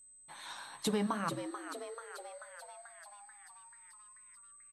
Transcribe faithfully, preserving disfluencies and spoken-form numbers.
就被骂了。